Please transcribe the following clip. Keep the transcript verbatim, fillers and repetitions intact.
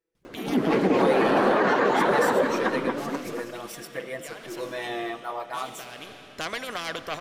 Pieno, che poi spesso succede che non ti prende la nostra esperienza più come una vacanza. तमिळुनाडुतः